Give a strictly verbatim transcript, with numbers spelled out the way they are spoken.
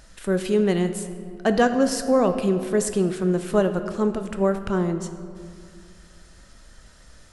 For a few minutes, a Douglas squirrel came frisking from the foot of a clump of dwarf pines.